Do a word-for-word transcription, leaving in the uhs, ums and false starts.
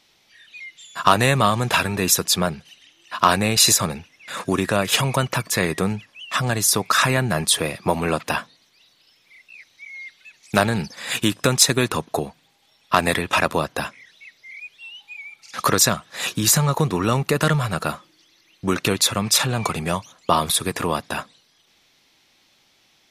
아내의 마음은 다른 데 있었지만 아내의 시선은 우리가 현관 탁자에 둔 항아리 속 하얀 난초에 머물렀다. 나는 읽던 책을 덮고 아내를 바라보았다. 그러자 이상하고 놀라운 깨달음 하나가 물결처럼 찰랑거리며 마음속에 들어왔다.